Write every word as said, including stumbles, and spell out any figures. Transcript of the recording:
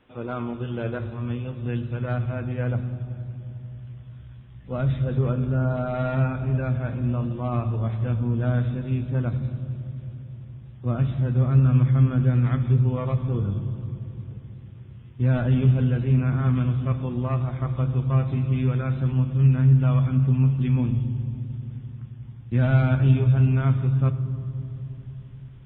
فلا مضل له ومن يضلل فلا هادي له، وأشهد أن لا إله إلا الله وحده لا شريك له، وأشهد أن محمدا عبده ورسوله. يا أيها الذين آمنوا اتقوا الله حق تقاته ولا تموتن إلا وأنتم مسلمون. يا أيها الناس اتقوا